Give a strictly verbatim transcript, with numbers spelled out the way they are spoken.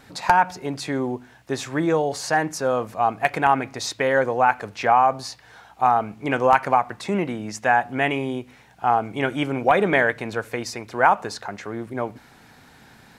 tapped into this real sense of um, economic despair, the lack of jobs, um, you know, the lack of opportunities that many, um, you know, even white Americans are facing throughout this country. You know,